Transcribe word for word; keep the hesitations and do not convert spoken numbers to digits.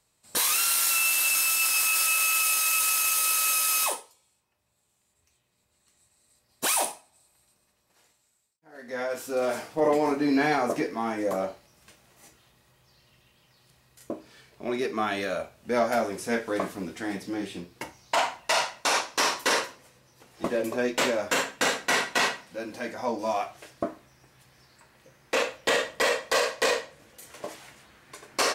Alright guys, uh, what I want to do now is get my uh, I want to get my uh, bell housing separated from the transmission. It doesn't take uh, doesn't take a whole lot.